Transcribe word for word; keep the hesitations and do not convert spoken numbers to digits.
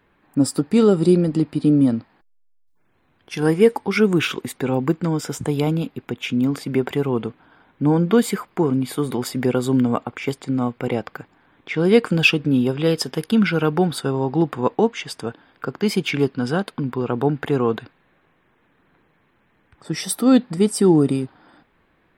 Наступило время для перемен. Человек уже вышел из первобытного состояния и подчинил себе природу, но он до сих пор не создал себе разумного общественного порядка. Человек в наши дни является таким же рабом своего глупого общества, как тысячи лет назад он был рабом природы. Существует две теории,